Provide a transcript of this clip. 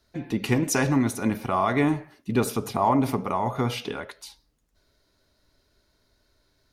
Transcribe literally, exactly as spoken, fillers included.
Die Kennzeichnung ist eine Frage, die das Vertrauen der Verbraucher stärkt.